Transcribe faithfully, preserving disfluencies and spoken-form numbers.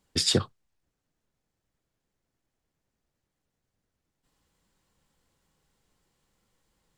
investir.